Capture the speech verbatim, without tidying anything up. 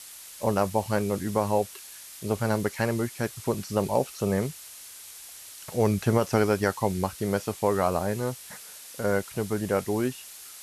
und am Wochenende und überhaupt. Insofern haben wir keine Möglichkeit gefunden, zusammen aufzunehmen. Und Tim hat zwar gesagt, ja komm, mach die Messefolge alleine, äh, knüppel die da durch.